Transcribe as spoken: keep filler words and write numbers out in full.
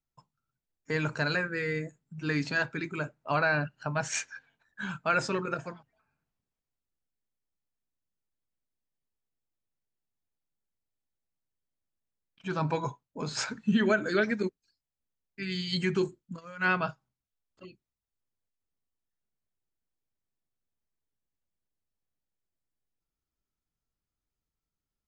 En los canales de televisión de las películas. Ahora jamás. Ahora solo plataforma. Yo tampoco. O sea, igual, igual que tú. Y YouTube. No veo nada más.